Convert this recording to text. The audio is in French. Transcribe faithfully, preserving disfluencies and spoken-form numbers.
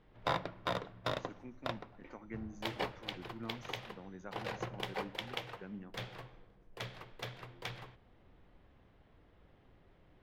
Ce concours est organisé autour de Doullens dans les arrondissements de Belleville et d'Amiens.